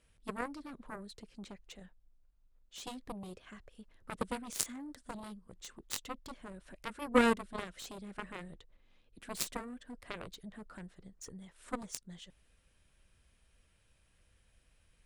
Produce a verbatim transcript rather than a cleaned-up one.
Yolanda didn't pause to conjecture. She had been made happy by the very sound of the language which stood to her for every word of love she had ever heard. It restored her courage and her confidence in their fullest measure.